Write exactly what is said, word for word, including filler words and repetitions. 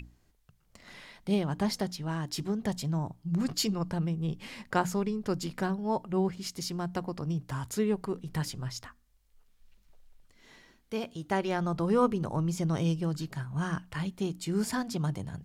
で、私たちは自分たちの無知のためにガソリンと時間を浪費してしまったことに脱力いたしました。で、イタリアの土曜日のお店の営業時間は大抵じゅうさんじまでなんです。